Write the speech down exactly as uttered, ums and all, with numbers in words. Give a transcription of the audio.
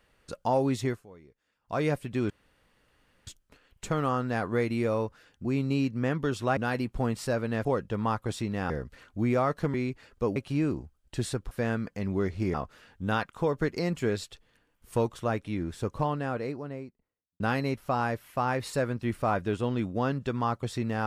is always here for you. All you have to do is turn on that radio. We need members like ninety point seven F M, Democracy Now! We are community, but like you, to support them, and we're here. Not corporate interest, folks like you. So call now at eight one eight, nine eight five, five seven three five. There's only one Democracy Now!